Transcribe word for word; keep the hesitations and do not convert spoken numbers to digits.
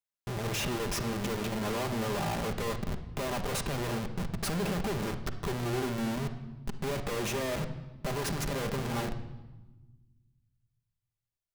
horší věci než George Meloniová, je to, to je naprosto jenom. Co bych jako vytknul lidí, je to, že tady jsme tady o tom